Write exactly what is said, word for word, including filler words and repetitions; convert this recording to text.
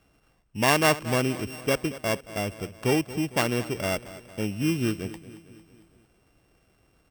Monarch Money is stepping up as the go-to financial app, and users